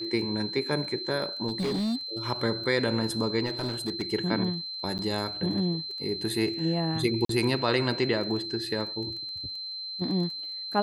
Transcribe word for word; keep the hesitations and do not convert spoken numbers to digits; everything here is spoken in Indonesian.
ting, nanti kan kita mungkin, Mhm. eee, H-P-P dan lain sebagainya kan harus dipikirkan, Mhm. pajak dan lain Mhm. sebagainya, itu sih, Iya. pusing-pusingnya paling nanti di Agustus sih aku. Mhm,